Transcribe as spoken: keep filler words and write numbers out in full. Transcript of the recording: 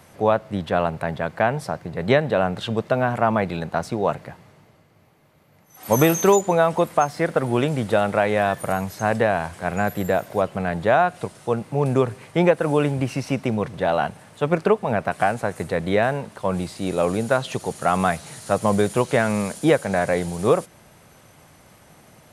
kuat di Jalan Tanjakan. Saat kejadian, jalan tersebut tengah ramai dilintasi warga. Mobil truk pengangkut pasir terguling di Jalan Raya Perangsada karena tidak kuat menanjak. Truk pun mundur hingga terguling di sisi timur jalan. Sopir truk mengatakan saat kejadian kondisi lalu lintas cukup ramai. Saat mobil truk yang ia kendarai mundur,